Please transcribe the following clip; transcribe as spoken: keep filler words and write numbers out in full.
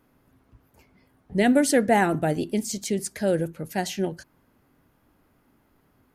Members are bound by the Institute's Code of Professional Conduct.